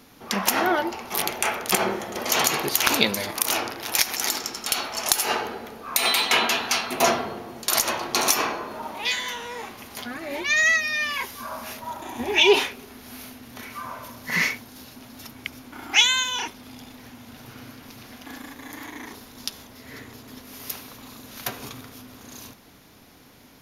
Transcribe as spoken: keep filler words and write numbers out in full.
Oh, hang on. Put this key in there. Hi.